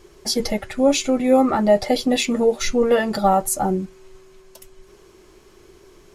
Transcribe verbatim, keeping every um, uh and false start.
Architekturstudium an der Technischen Hochschule in Graz an.